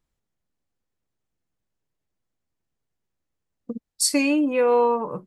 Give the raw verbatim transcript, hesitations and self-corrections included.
Sí, yo